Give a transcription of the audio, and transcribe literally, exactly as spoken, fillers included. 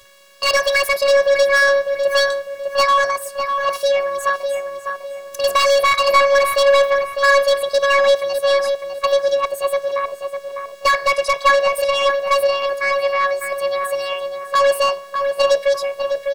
And I don't think my assumption is wrong. You think that all of us have fear when we saw this. It is badly that I don't want to stay away from politics and keeping our way from this stage. I think we do have to say something about it. Doctor Chuck Kelly, that scenario, president at the time whenever I was attending the seminary, always said, always said, a good preacher, a good preacher.